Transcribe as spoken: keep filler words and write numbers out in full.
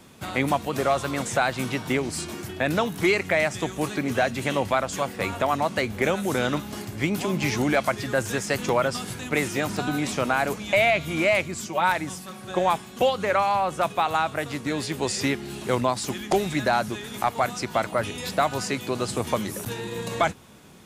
em uma poderosa mensagem de Deus. Não perca esta oportunidade de renovar a sua fé. Então anota aí, Grão Murano, vinte e um de julho, a partir das dezessete horas, presença do missionário R R Soares, com a poderosa palavra de Deus, e você é o nosso convidado a participar com a gente, tá? Você e toda a sua família.